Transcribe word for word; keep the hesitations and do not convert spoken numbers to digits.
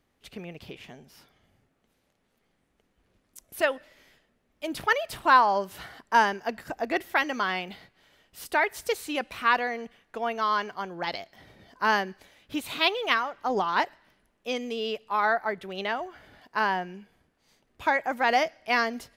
communications. So in twenty twelve, um, a, a good friend of mine starts to see a pattern going on on Reddit. Um, he's hanging out a lot in the r Arduino um, part of Reddit, and